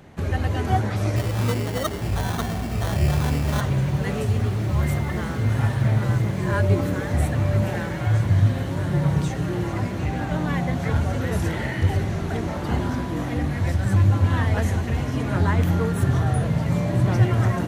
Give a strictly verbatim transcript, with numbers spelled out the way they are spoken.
Talagang lungkot ang naririnig mo sa mga avid fans ng programa. As life goes on.